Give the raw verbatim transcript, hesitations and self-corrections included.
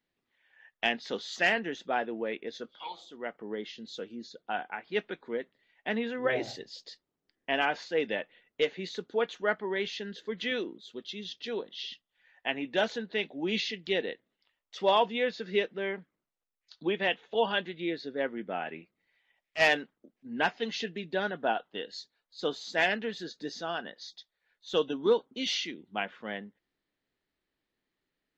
And so Sanders, by the way, is opposed to reparations, so he's a, a hypocrite and he's a yeah. racist. And I say that if he supports reparations for Jews, which he's Jewish, and he doesn't think we should get it, twelve years of Hitler, we've had four hundred years of everybody, and nothing should be done about this. So Sanders is dishonest. So the real issue, my friend,